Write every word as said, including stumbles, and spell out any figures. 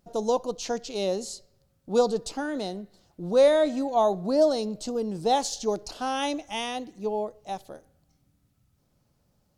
the local church is will determine where you are willing to invest your time and your effort.